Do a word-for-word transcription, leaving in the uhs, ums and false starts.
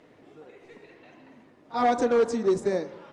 I want to know what you they say.